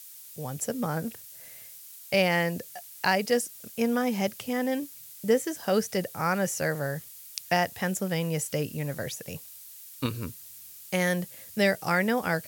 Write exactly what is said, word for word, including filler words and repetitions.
once a month. And I just, in my headcanon, this is hosted on a server at Pennsylvania State University. Mm-hmm. And there are no arch-